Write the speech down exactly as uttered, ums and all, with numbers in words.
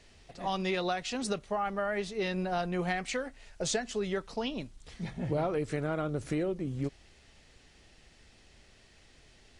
On the elections, the primaries in uh, New Hampshire, essentially you're clean. Well, if you're not on the field, you